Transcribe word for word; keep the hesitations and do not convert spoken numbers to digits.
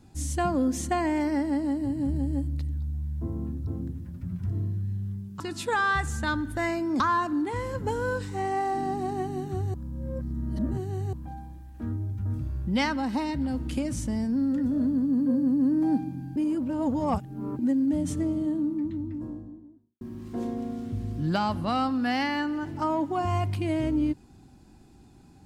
So sad to try something I've never had. Never had no kissing. Me blow what been missing. Lover man, oh where can you